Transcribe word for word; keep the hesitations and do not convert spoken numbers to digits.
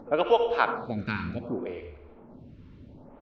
แล้วก็พวกผักต่างๆก็ปลูกเอง